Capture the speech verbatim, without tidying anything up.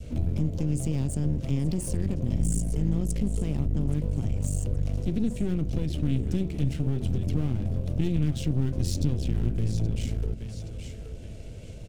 enthusiasm, and assertiveness, and those can play out in the workplace. Even if you're in a place where you think introverts would thrive, being an extrovert is still to your advantage.